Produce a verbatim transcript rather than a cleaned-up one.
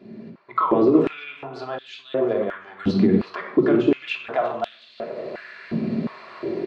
Никола Задов за мен лично най-големия български архитект, макар че обичам да казвам най-